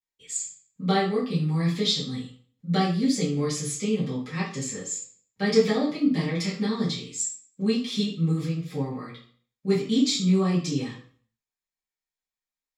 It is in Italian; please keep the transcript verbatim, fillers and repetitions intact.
By working more efficiently, by using more sustainable practices, by developing better technologies, we keep moving forward with each new idea,